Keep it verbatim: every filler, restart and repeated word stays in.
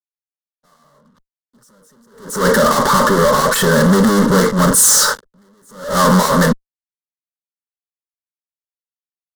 It's like a popular option, and maybe like once uh, mom and